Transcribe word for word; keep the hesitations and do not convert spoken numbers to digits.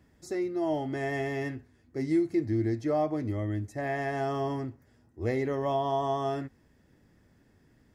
Say no, man, but you can do the job when you're in town later on.